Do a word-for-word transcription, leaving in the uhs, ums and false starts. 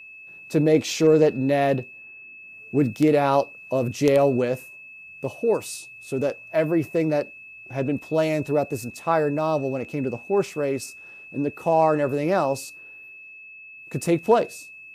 to make sure that Ned would get out of jail with the horse, so that everything that had been planned throughout this entire novel when it came to the horse race and the car and everything else could take place.